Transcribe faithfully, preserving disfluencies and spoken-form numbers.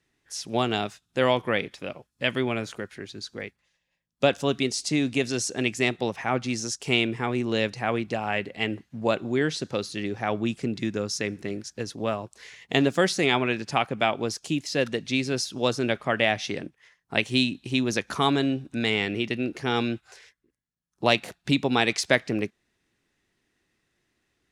It's one of. They're all great, though. Every one of the scriptures is great. But Philippians two gives us an example of how Jesus came, how he lived, how he died, and what we're supposed to do, how we can do those same things as well. And the first thing I wanted to talk about was Keith said that Jesus wasn't a Kardashian. Like he he was a common man. He didn't come like people might expect him to